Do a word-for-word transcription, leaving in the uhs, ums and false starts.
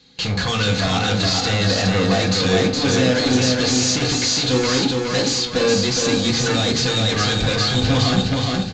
can kind of understand and relate to. Was there any specific story that spurred this that you can relate to in your own personal life?